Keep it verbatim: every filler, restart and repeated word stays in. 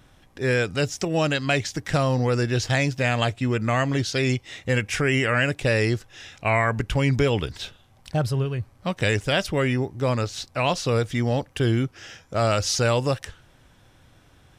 Uh, that's the one that makes the cone where they just hangs down like you would normally see in a tree or in a cave or between buildings. Absolutely. Okay, so that's where you're going to also, if you want to, uh, sell the